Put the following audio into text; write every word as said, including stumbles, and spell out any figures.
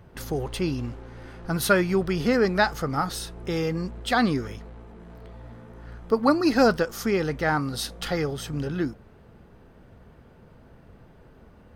fourteen, and so you'll be hearing that from us in January. But when we heard that Freya Le Guin's Tales from the Loop